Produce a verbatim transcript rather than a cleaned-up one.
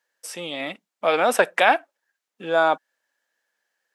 Sí, ¿eh? Al menos acá, la